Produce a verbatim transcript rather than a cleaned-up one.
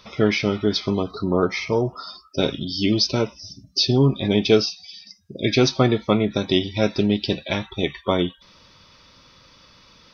pair showing guys from a commercial that used that tune, and I just I just find it funny that they had to make it epic by